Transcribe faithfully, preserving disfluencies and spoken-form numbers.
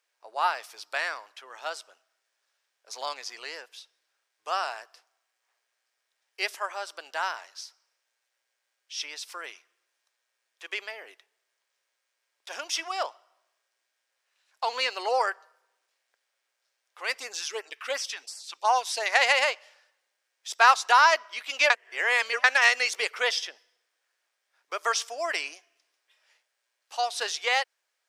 A wife is bound to her husband as long as he lives. But if her husband dies, she is free to be married to whom she will. Only in the Lord. Corinthians is written to Christians. So Paul's saying, hey, hey, hey, spouse died, you can get it. Here I am. It needs to be a Christian. But verse forty, Paul says, yet